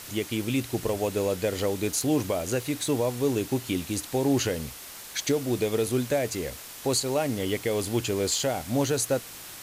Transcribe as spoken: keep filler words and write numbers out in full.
який влітку проводила Держаудитслужба, зафіксував велику кількість порушень. Що буде в результаті? Посилання, яке озвучили США, може стати